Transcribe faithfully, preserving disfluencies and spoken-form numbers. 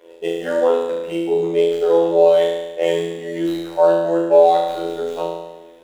If you're one of the people who make their own wine and you're using cardboard boxes or something,